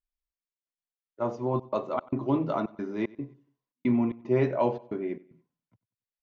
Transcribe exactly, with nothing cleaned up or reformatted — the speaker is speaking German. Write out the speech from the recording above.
Das wurde als ein Grund angesehen, die Immunität aufzuheben.